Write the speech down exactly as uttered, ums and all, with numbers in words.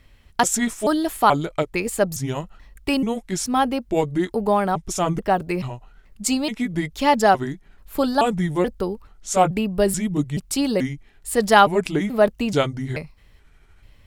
ਅਸੀਂ ਫੁੱਲ, ਫਲ ਅਤੇ ਸਬਜ਼ੀਆਂ ਤਿੰਨੋਂ ਕਿਸਮਾਂ ਦੇ ਪੌਦੇ ਉਗਾਉਣਾ ਪਸੰਦ ਕਰਦੇ ਹਾਂ। ਜਿਵੇਂ ਕਿ ਦੇਖਿਆ ਜਾਵੇ, ਫੁੱਲਾਂ ਦੀ ਵਰਤੋਂ ਸਾਡੀ ਬਜ਼ੀ ਬਗੀਚੀ ਲਈ ਸਜਾਵਟ ਲਈ ਵਰਤੀ ਜਾਂਦੀ ਹੈ।